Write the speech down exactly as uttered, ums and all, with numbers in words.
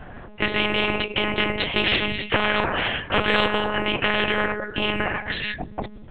is a named indentation style available in the editor Emacs.